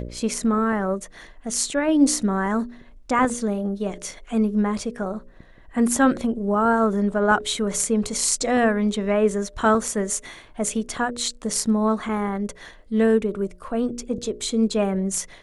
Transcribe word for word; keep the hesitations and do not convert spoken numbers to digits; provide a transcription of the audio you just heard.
She smiled, a strange smile, dazzling yet enigmatical, and something wild and voluptuous seemed to stir in Gervaise's pulses as he touched the small hand loaded with quaint Egyptian gems